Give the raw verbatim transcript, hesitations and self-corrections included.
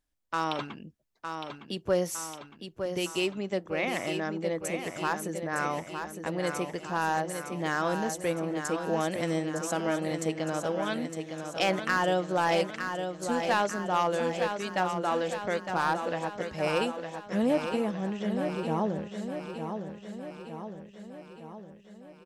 Um, um, y pues, um, y pues, they gave me the grant, and I'm gonna take the classes now. I'm gonna take the class now in the spring. I'm gonna take one, and then in the summer I'm gonna take another one. And out of like two thousand dollars or three thousand dollars per class that I have to pay, I only have to pay one hundred and ninety dollars.